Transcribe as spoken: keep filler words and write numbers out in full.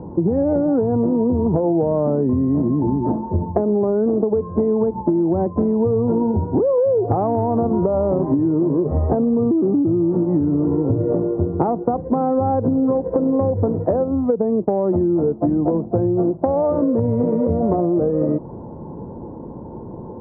here in Hawaii and learn the wiki, wiki, wacky woo. Woo! I wanna love you and move you. I'll stop my riding, roping, loafing, everything for you if you will sing for me, my lady.